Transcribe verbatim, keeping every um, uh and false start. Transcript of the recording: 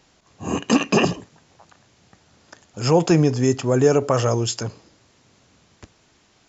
желейный медведь валера пожалуйста